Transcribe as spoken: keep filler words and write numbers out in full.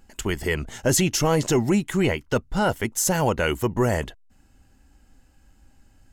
with him as he tries to recreate the perfect sourdough for bread.